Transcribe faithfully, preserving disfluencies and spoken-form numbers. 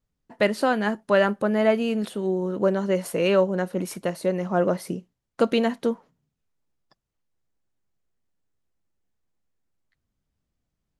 personas puedan poner allí sus buenos deseos, unas felicitaciones o algo así. ¿Qué opinas tú?